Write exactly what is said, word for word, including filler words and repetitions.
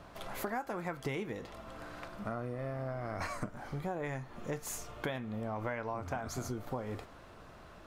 I forgot that we have David. Oh yeah. we gotta. It's been you know a very long time since we've played.